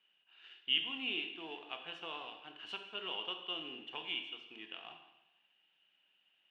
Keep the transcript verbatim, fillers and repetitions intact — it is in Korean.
이분이 또 앞에서 한 다섯 표를 얻었던 적이 있었습니다.